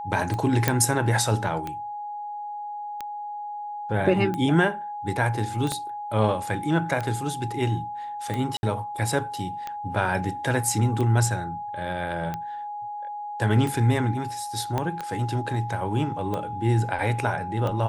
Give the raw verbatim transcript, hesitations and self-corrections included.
بعد كل كام سنة بيحصل تعويم. فهمت. فالقيمة بتاعت الفلوس اه فالقيمة بتاعت الفلوس بتقل. فانت لو كسبتي بعد الثلاث سنين دول مثلا آه ثمانين في المية من قيمة استثمارك، فانت ممكن التعويم الله بيز هيطلع قد ايه بقى، الله